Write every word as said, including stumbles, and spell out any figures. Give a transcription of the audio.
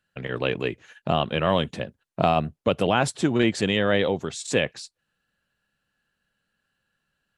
here lately um, in Arlington. Um, but the last two weeks, an E R A over six.